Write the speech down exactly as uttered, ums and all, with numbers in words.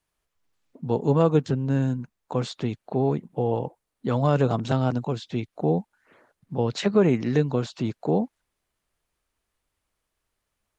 뭐 음악을 듣는 걸 수도 있고, 뭐 영화를 감상하는 걸 수도 있고, 뭐 책을 읽는 걸 수도 있고,